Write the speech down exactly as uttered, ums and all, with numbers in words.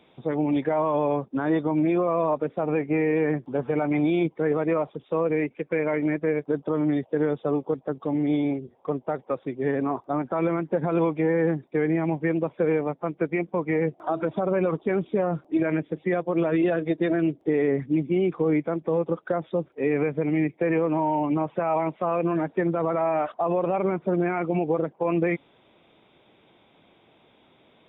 No se ha comunicado nadie conmigo, a pesar de que desde la ministra y varios asesores y jefes de gabinete dentro del Ministerio de Salud cuentan con mi contacto, así que no, lamentablemente es algo que, que veníamos viendo hace bastante tiempo, que a pesar de la urgencia y la necesidad por la vida que tienen eh, mis hijos y tantos otros casos, eh, desde el Ministerio no, no se ha avanzado en una agenda para abordar la enfermedad como corresponde.